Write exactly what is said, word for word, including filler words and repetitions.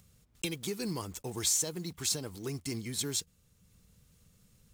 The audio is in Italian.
In a given month, over seventy percent of LinkedIn users